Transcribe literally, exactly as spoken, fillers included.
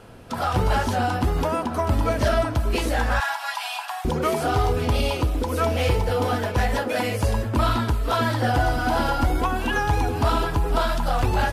Compassion, more compassion. Peace and harmony is all we need to make the world a better place. More, more love.